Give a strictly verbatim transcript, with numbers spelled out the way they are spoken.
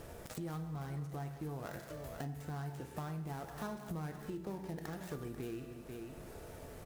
young minds like yours, and try to find out how smart people can actually be.